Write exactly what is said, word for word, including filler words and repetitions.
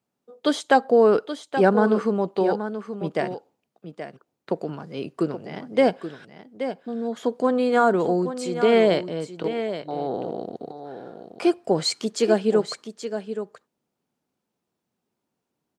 ょっとしたこう山のふもとみたいなみたいなとこまで行くのね。で、そのそこにあるお家で、えっと結構敷地が広く